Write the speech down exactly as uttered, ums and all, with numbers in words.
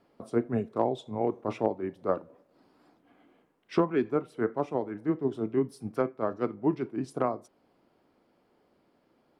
sekmīgu Talsu novada pašvaldības darbu. Šobrīd darbs pie pašvaldības divi tūkstoši divdesmit ceturtā gada budžeta izstrādes